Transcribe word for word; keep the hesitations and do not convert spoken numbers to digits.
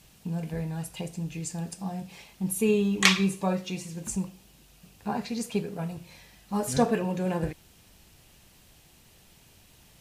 not a very nice tasting juice on its own. And see, we use both juices with some, I'll actually just keep it running. I'll stop yeah. it and we'll do another video.